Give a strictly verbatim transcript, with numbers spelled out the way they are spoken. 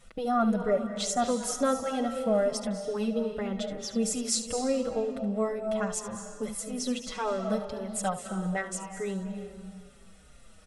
Beyond the bridge, settled snugly in a forest of waving branches, we see storied old Warwick Castle, with Caesar's Tower lifting itself from the massive green.